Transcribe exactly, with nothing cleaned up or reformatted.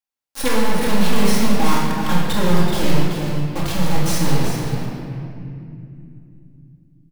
So you can hasten back unto the king, the king had said.